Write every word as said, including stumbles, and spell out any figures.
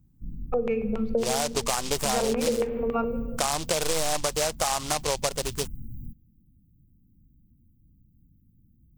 एकदम से यार दुकान पे काम कर रहे हैं बट यार काम ना प्रॉपर तरीके से